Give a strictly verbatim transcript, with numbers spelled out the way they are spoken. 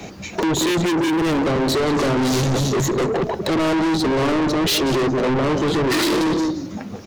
Komisiyo y'Igihugu y'Uburenganzira bwa Muntu ivuga ko kutarangiza imanza hashingiwe ku mpamvu z'ubukene